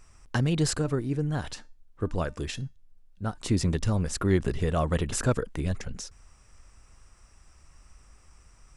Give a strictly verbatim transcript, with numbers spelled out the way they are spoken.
"I may discover even that," replied Lucian, not choosing to tell Miss Greaves that he had already discovered the entrance.